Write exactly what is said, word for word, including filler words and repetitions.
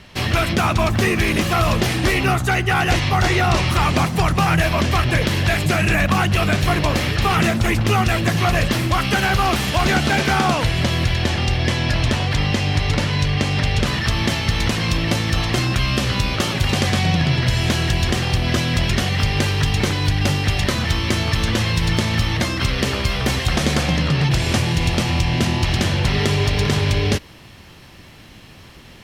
No estamos civilizados y nos señaláis por ello. Jamás formaremos parte de este rebaño de enfermos. Parecéis clones de clones, os tenemos odio eterno.